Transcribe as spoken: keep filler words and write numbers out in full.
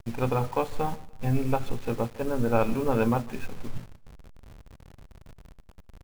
entre otras cosas, en las observaciones de las lunas de Marte y Saturno.